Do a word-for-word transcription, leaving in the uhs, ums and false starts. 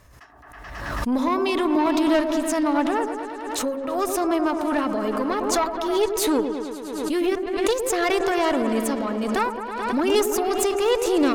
म मेरो modular kitchen order छोटो समयमा पुरा भएकोमा चकित छु। यो यति चाँडै तयार हुनेछ भन्ने त मैले सोचेकै थिइनँ।